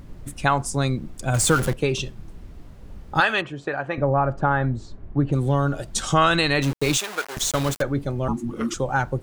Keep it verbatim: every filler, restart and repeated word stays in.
counseling uh, certification. I'm interested. I think a lot of times we can learn a ton in education, but there's so much that we can learn from actual application.